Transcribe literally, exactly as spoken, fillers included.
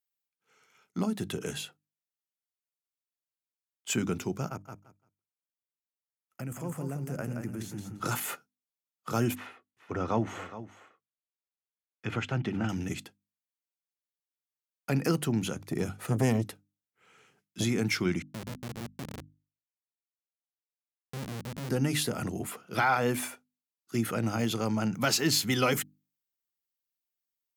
Läutete es. Zögernd hob er ab. Eine Frau verlangte einen gewissen Raff, Ralf oder Rauf. Er verstand den Namen nicht. Ein Irrtum, sagte er, verwählt. Sie entschuldigt. Der nächste Anruf. Ralf, rief ein heiserer Mann. Was ist, wie läuft?